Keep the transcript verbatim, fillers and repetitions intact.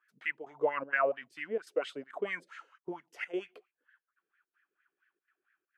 people who go on reality T V, especially the queens, who take